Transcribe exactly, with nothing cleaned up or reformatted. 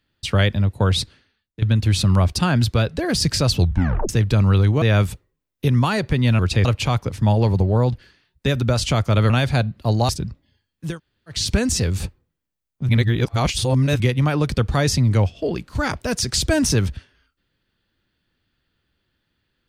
right? And of course, they've been through some rough times, but they're a successful business. They've done really well. They have, in my opinion, I've tasted a lot of chocolate from all over the world. They have the best chocolate I've ever, and I've had a lot. They're expensive. I'm going to agree. Gosh, so I'm going to get, you might look at their pricing and go, holy crap, that's expensive.